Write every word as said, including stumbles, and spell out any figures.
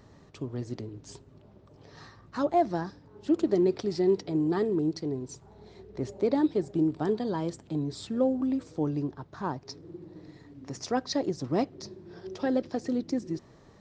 to residents. However, due to the negligent and non-maintenance, the stadium has been vandalized and is slowly falling apart. The structure is wrecked, toilet facilities